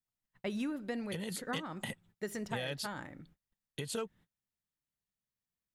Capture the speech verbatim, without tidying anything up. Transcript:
Uh, you have been with Trump it, this entire yeah, it's, time. It's okay.